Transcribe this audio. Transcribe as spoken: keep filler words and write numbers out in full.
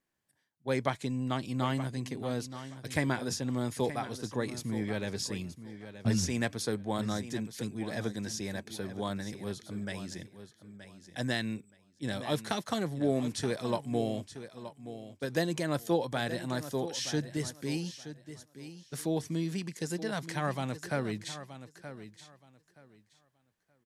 way back in ninety-nine, I think it was. I came out of the cinema and thought that was the greatest movie I'd ever seen. I'd seen episode one. I didn't think we were ever going to see an episode one, and it was amazing. And then, you know, I've, I've kind of warmed to it a lot more. But then again, I thought about it, and I thought, should this be the fourth movie? Because they did have Caravan of Courage.